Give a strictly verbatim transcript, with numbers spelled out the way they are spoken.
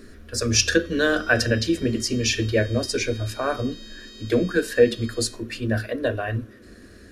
Das umstrittene alternativmedizinische diagnostische Verfahren, die Dunkelfeldmikroskopie nach Enderlein,